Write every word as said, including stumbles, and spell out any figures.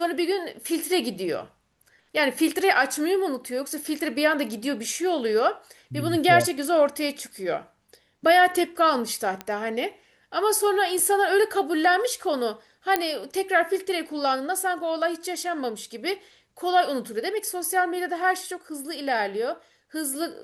Sonra bir gün filtre gidiyor. Yani filtreyi açmayı mı unutuyor yoksa filtre bir anda gidiyor bir şey oluyor ve Hmm, bunun tuhaf. gerçek yüzü ortaya çıkıyor. Bayağı tepki almıştı hatta hani. Ama sonra insanlar öyle kabullenmiş ki onu. Hani tekrar filtre kullandığında sanki o olay hiç yaşanmamış gibi kolay unutuluyor. Demek ki sosyal medyada her şey çok hızlı ilerliyor. Hızlı